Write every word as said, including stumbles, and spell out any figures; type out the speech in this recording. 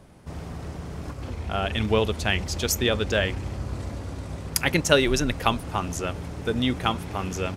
uh, in World of Tanks just the other day. I can tell you it was in the Kampfpanzer, the new Kampfpanzer.